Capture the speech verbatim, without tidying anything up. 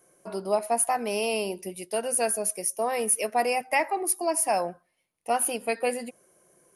do, do afastamento, de todas essas questões, eu parei até com a musculação. Então, assim, foi coisa de